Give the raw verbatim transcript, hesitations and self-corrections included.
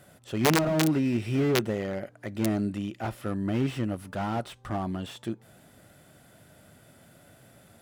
So you not only hear there again the affirmation of God's promise to